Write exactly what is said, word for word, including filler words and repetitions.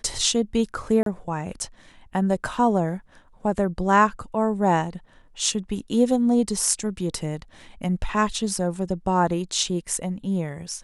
should be clear white, and the color, whether black or red, should be evenly distributed in patches over the body, cheeks, and ears.